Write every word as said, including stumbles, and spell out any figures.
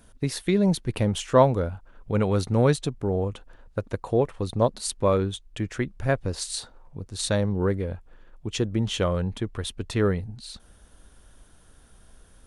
These feelings became stronger when it was noised abroad that the court was not disposed to treat Papists with the same rigour which had been shown to Presbyterians.